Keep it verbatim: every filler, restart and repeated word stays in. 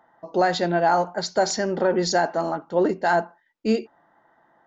Pla General està sent revisat en l'actualitat i